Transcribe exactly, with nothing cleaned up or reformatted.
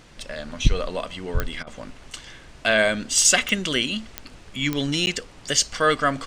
Um, I'm sure that a lot of you already have one. Um, secondly, you will need this program